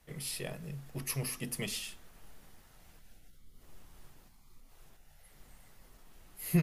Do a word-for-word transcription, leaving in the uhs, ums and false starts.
demiş yani. Uçmuş gitmiş.